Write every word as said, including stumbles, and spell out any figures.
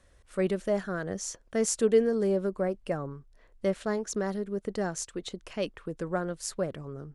Freed of their harness, they stood in the lee of a great gum, their flanks matted with the dust which had caked with the run of sweat on them.